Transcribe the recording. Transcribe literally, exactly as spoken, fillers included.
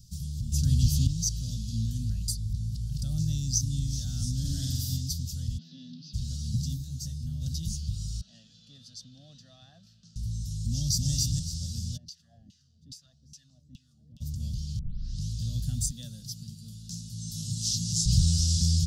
three D fins called the Moonrace. So on these new uh, Moonrace fins from three D Fins, we've got the dimple technology, and it gives us more drive, more speed, but with less drag. Just like the similar thing with the golf ball. It all comes together, it's pretty cool.